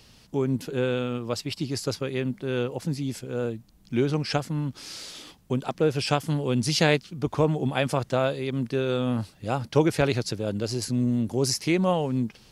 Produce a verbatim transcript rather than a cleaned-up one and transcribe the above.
Und äh, was wichtig ist, dass wir eben äh, offensiv äh, Lösungen schaffen und Abläufe schaffen und Sicherheit bekommen, um einfach da eben äh, ja, torgefährlicher zu werden. Das ist ein großes Thema und